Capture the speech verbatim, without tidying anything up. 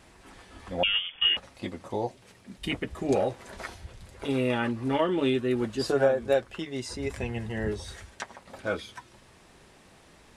Keep it cool. Keep it cool. And normally they would just. So that that P V C thing in here is has